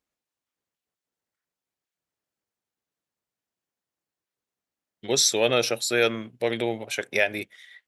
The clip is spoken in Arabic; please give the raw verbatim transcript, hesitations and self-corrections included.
بُص، هو أنا شخصيًا برضه باشك يعني